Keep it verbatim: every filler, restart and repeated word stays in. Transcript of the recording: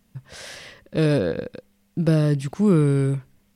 Euh, bah, du coup, euh,